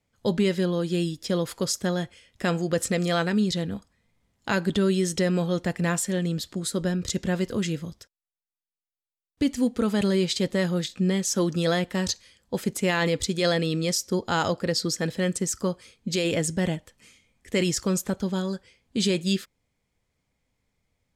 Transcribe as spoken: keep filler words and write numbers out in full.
Objevilo její tělo v kostele, kam vůbec neměla namířeno. A kdo ji zde mohl tak násilným způsobem připravit o život? Pitvu provedl ještě téhož dne soudní lékař, oficiálně přidělený městu a okresu San Francisco J S Barrett, který zkonstatoval, že dívka